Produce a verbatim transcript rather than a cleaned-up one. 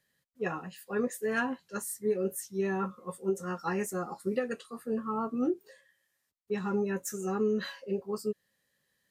Ja, ich freue mich sehr, dass wir uns hier auf unserer Reise auch wieder getroffen haben. Wir haben ja zusammen in großen